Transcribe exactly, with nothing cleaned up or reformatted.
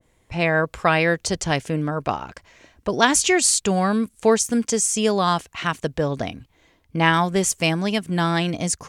pair prior to Typhoon Merbok. But last year's storm forced them to seal off half the building. Now this family of nine is